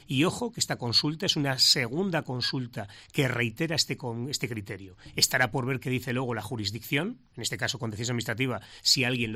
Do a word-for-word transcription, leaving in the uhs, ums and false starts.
Y ojo que esta consulta es una segunda consulta que reitera este, con, este criterio. Estará por ver qué dice luego la jurisdicción, en este caso con decisión administrativa, si alguien